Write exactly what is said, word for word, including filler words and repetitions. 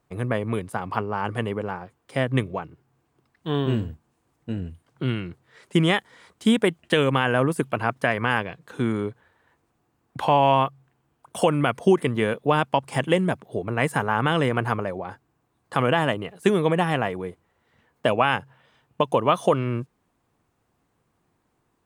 ขึ้นไป หนึ่งหมื่นสามพัน ล้านภายในเวลาแค่หนึ่งวันอืมอืมอืมทีเนี้ยที่ไปเจอมาแล้วรู้สึกประทับใจมากอ่ะคือพอคนแบบพูดกันเยอะว่าป๊อปแคทเล่นแบบโหมันไร้สาระมากเลยมันทำอะไรวะทำแล้วได้อะไรเนี่ยซึ่งมันก็ไม่ได้อะไรเว้ยแต่ว่าปรากฏว่าคน